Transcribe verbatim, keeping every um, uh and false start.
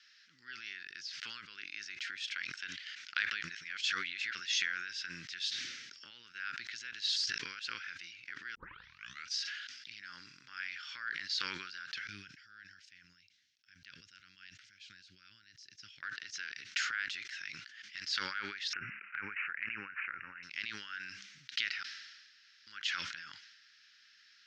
Really, it is vulnerability is a true strength, and I believe anything I've showed you here to share this and just all of that, because that is so, so heavy. It really, it's, you know, my heart and soul goes out to her and her and her family. I've dealt with that on my end professionally as well, and it's it's a hard, it's a, a tragic thing, and so I wish that I wish for anyone struggling, anyone get help, much help now.